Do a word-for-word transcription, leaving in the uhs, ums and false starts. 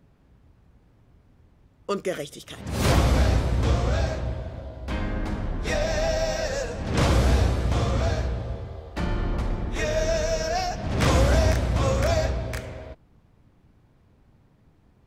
und Gerechtigkeit.